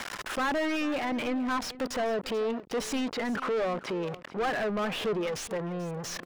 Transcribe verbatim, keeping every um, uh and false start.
Flattery and inhospitality, deceit and cruelty, what are more hideous than these?